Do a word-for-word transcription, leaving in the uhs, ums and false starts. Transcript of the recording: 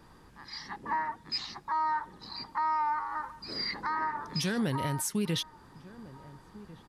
German and Swedish. German and Swedish.